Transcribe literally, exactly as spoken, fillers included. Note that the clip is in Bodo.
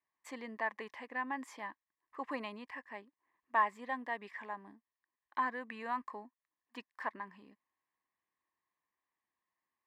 सिलिन्डार दैथायग्रा मानसिया होफैनायनि थाखाय बाजि रां दाबि खालामो आरो बियो आंखौ दिक्खार नांहोयो।